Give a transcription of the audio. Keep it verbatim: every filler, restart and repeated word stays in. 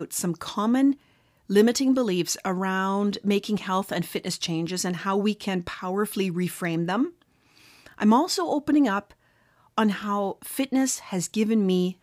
some common limiting beliefs around making health and fitness changes and how we can powerfully reframe them. I'm also opening up on how fitness has given me